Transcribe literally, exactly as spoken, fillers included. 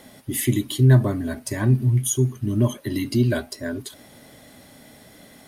Wie viele Kinder beim Laternenumzug nur noch L E D-Laternen tragen.